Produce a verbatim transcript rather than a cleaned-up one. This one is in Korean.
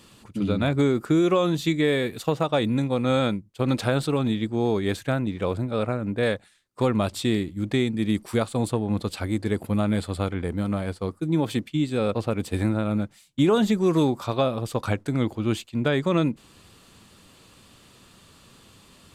구조잖아요. 음. 그 그런 식의 서사가 있는 거는 저는 자연스러운 일이고 예술이 하는 일이라고 생각을 하는데 그걸 마치 유대인들이 구약성서 보면서 자기들의 고난의 서사를 내면화해서 끊임없이 피의자 서사를 재생산하는 이런 식으로 가서 갈등을 고조시킨다. 이거는